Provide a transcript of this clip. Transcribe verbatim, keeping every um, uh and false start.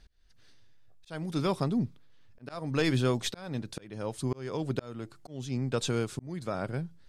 Zij moeten het wel gaan doen. En daarom bleven ze ook staan in de tweede helft. Hoewel je overduidelijk kon zien dat ze vermoeid waren.